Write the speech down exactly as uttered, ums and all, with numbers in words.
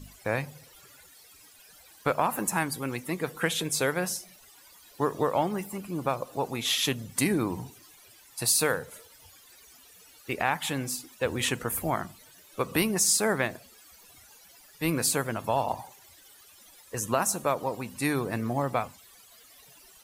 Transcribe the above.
okay? But oftentimes when we think of Christian service, we're, we're only thinking about what we should do to serve, the actions that we should perform. But being a servant, being the servant of all, is less about what we do and more about